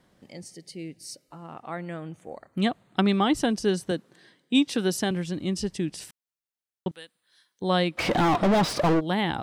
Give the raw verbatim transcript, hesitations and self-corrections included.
institutes uh, are known for. Yep. I mean, my sense is that each of the centers and institutes feel a little bit like uh, almost a lab.